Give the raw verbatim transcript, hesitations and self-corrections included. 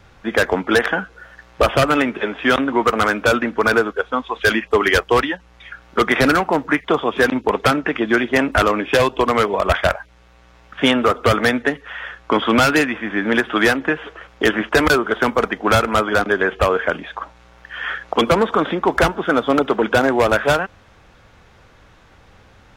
compleja, basada en la intención gubernamental de imponer la educación socialista obligatoria, lo que generó un conflicto social importante que dio origen a la Universidad Autónoma de Guadalajara, siendo actualmente, con sus más de dieciséis mil estudiantes, el sistema de educación particular más grande del estado de Jalisco. Contamos con cinco campus en la zona metropolitana de Guadalajara,